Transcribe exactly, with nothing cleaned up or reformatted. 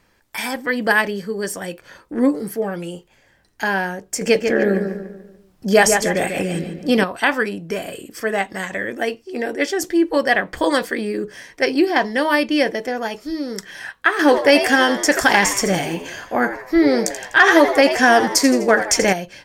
everybody who was like rooting for me uh, to get through yesterday, yesterday and, you know, every day for that matter. Like, you know, there's just people that are pulling for you that you have no idea that they're like, hmm, I hope they come to class today. Or, hmm, I hope they come to work today.